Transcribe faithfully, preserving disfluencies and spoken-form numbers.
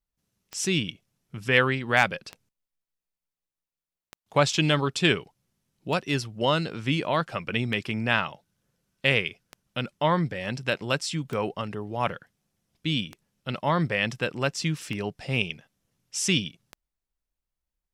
C. Very rabbit. Question number two. What is one V R company making now? A. An armband that lets you go underwater. B. An armband that lets you feel pain. C.